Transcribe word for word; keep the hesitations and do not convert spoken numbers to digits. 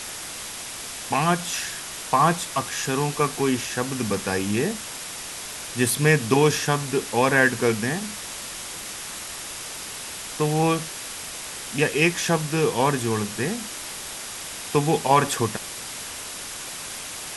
पांच पांच अक्षरों का कोई शब्द बताइए जिसमें दो शब्द और ऐड कर दें तो वो, या एक शब्द और जोड़ दें तो वो और छोटा।